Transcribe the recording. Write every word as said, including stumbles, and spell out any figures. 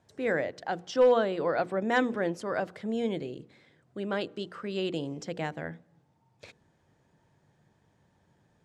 spirit of joy or of remembrance or of community we might be creating together.